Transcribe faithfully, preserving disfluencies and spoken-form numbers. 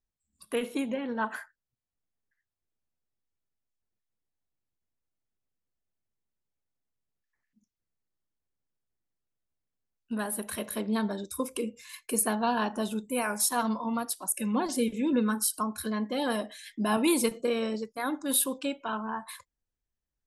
T'es fidèle là. Bah, c'est très très bien. Bah, je trouve que, que ça va t'ajouter un charme au match parce que moi j'ai vu le match contre l'Inter. euh, bah oui, j'étais j'étais un peu choquée par,